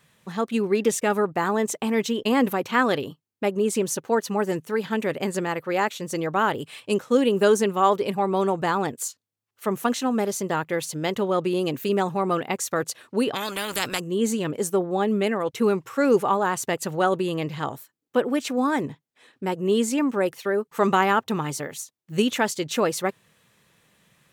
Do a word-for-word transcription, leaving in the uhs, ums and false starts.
will help you rediscover balance, energy, and vitality. Magnesium supports more than three hundred enzymatic reactions in your body, including those involved in hormonal balance. From functional medicine doctors to mental well-being and female hormone experts, we all know that magnesium is the one mineral to improve all aspects of well-being and health. But which one? Magnesium Breakthrough from Bioptimizers, the trusted choice. Rec-